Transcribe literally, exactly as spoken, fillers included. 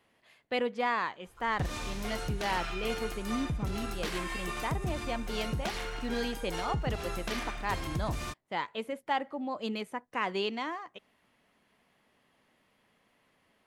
Pero ya estar en una ciudad lejos de mi familia y enfrentarme a ese ambiente que uno dice, no, pero pues es empacar, no. O sea, es estar como en esa cadena